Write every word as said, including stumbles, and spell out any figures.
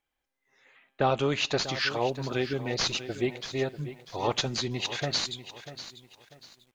Dadurch, dass die Schrauben regelmäßig bewegt werden, rotten sie nicht fest.